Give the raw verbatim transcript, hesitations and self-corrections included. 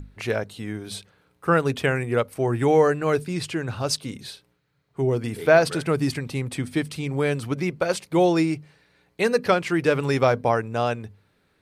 Jack Hughes, currently tearing it up for your Northeastern Huskies, who are the Big fastest number. Northeastern team to fifteen wins with the best goalie in the country, Devin Levi, bar none.